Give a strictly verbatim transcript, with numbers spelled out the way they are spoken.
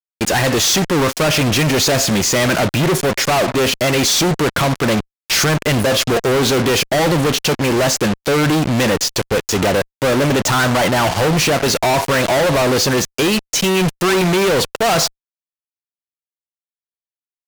I had the super refreshing ginger sesame salmon, a beautiful trout dish, and a super comforting shrimp and vegetable orzo dish, all of which took me less than thirty minutes to put together. For a limited time right now, Home Chef is offering all of our listeners eighteen free meals, plus